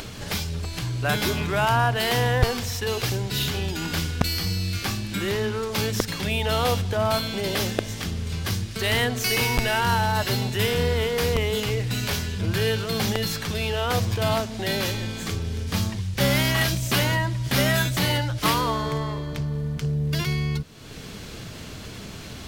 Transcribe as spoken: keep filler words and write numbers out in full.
like a bright and silken sheen. Little Miss Queen of Darkness, dancing night and day. Little Miss Queen of Darkness, dancing, dancing on.